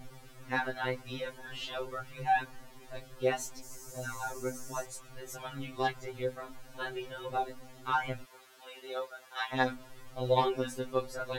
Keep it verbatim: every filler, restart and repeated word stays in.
have an idea for a show, or if you have a guest uh, request that someone you'd like to hear from, let me know about it. I am completely open. I have a long list of books I'd like